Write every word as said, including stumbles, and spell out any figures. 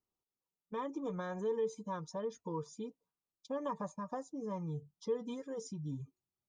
مردی به منزل رسید. همسرش پرسید: چرا نفس نفس میزنی؟ چرا دیر رسیدی؟